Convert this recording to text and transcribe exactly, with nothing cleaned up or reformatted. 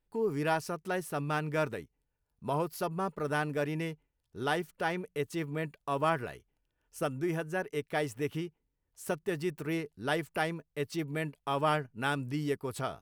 को विरासतलाई सम्मान गर्दै महोत्सवमा प्रदान गरिने लाइफटाइम एचिभमेन्ट अवार्डलाई सन् दुई हजार एक्काइसदेखि सत्यजित रे लाइफटाइम एचिभमेन्ट अवार्ड नाम दिइएको छ।